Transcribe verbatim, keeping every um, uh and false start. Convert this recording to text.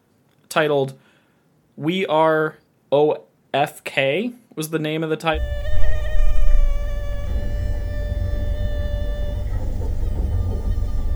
titled We Are O F K was the name of the title.